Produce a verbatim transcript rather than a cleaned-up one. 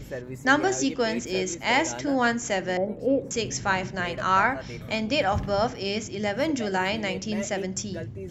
Number sequence is S two one seven eight six five nine R and date of birth is eleventh July nineteen seventy.